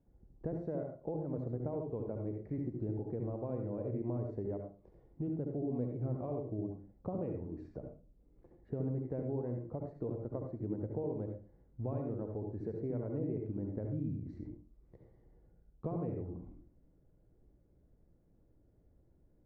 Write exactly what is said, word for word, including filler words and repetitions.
Tässä ohjelmassa me taustoitamme kristittyjen kokemaa vainoa eri maissa ja nyt me puhumme ihan alkuun Kamerunista. Se on nimittäin vuoden kaksituhattakaksikymmentäkolme vainoraportissa siellä neljäkymmentäviisi. Kamerun.